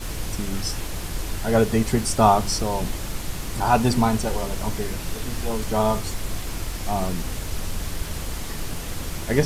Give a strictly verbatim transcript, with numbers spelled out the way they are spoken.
teams. I got a day trade stock, so I had this mindset where I'm like, okay, let me sell jobs. Um,